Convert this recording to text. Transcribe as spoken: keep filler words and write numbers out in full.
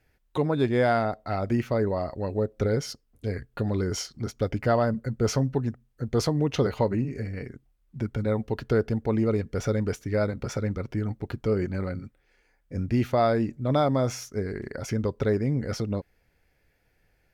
¿Cómo llegué a, a DeFi o a, o a web tres? Eh, como les, les platicaba, em, empezó un poquito, empezó mucho de hobby, eh, de tener un poquito de tiempo libre y empezar a investigar, empezar a invertir un poquito de dinero en, en DeFi, no nada más eh, haciendo trading, eso no.